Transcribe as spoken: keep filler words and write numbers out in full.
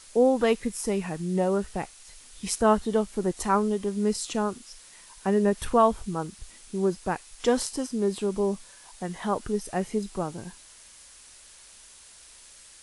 All they could say had no effect. He started off with a townlet of mischance, and in a twelfth month he was back just as miserable and helpless as his brother.